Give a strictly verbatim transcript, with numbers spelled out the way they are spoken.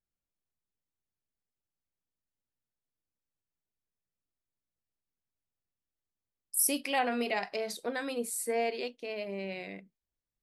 Sí, claro, mira, es una miniserie que